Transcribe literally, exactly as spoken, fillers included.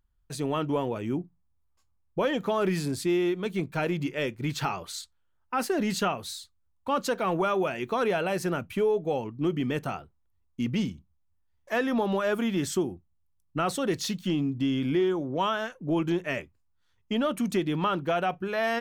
person wan do am wayo, but him come reason say make him carry the egg reach house. I say reach house, come check am well well. He come realize say na pure gold, no be metal. E be early momo every day so. Now so the chicken dey lay one golden egg. E no too tey the man gather plenty